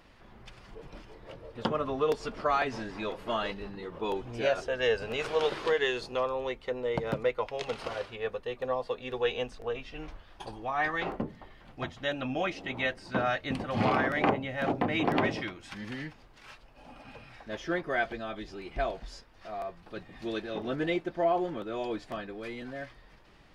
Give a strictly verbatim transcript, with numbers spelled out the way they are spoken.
Just one of the little surprises you'll find in your boat. Yes, uh, it is. And these little critters, not only can they uh, make a home inside here, but they can also eat away insulation of wiring, which then the moisture gets uh, into the wiring and you have major issues. Mm-hmm. Now, shrink wrapping obviously helps, uh, but will it eliminate the problem, or they'll always find a way in there?